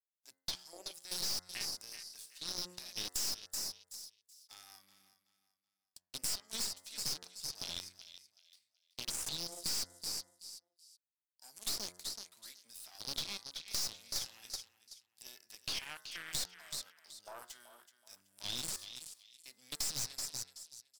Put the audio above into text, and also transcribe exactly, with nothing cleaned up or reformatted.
the tone of this and the, the feeling that it's, it's um, in some ways it feels like a play. It feels almost like, like Greek mythology, but at the same time, the, the characters are larger than life. It mixes in